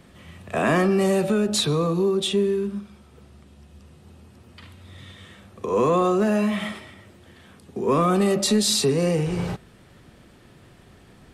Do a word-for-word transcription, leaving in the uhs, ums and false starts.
I never told you all I wanted to say.